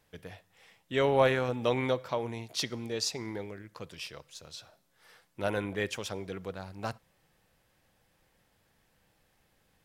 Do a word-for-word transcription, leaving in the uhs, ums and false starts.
그때 여호와여 넉넉하오니 지금 내 생명을 거두시옵소서. 나는 내 조상들보다 낫